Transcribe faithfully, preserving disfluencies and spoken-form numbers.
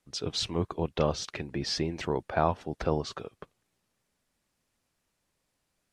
Clouds of smoke or dust can be seen through a powerful telescope.